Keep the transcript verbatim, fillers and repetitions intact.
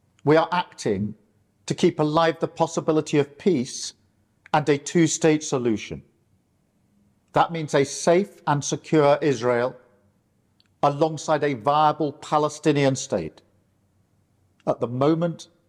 We are acting to keep alive the possibility of peace and a two-state solution. That means a safe and secure Israel alongside a viable Palestinian state. At the moment,